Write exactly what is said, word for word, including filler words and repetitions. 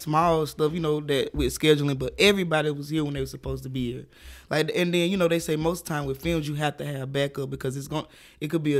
small stuff, you know, that with scheduling, but everybody was here when they were supposed to be here. Like, and then, you know, they say most of the time with films you have to have backup because it's going, it could be a